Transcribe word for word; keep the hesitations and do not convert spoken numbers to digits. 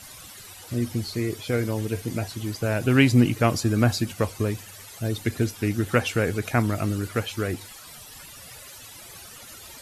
You can see it showing all the different messages there. The reason that you can't see the message properly is because the refresh rate of the camera and the refresh rate